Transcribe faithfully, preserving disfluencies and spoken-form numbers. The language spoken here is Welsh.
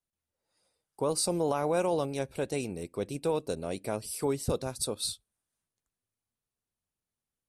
Gwelsom lawer o longiau Prydeinig wedi dod yno i gael llwyth o datws.